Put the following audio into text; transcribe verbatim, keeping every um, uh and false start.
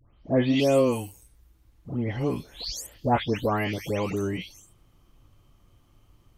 As you know, I'm your host, Doctor Brian McElderry.